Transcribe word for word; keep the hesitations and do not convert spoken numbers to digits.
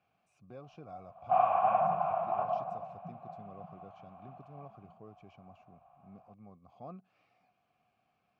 הסבר שלה על הפער בין הצרפתים, איך שצרפתים כותבים על אוכל ואיך שאנגלים כותבים על אוכל, יכול להיות שיש שם משהו מאוד מאוד נכון.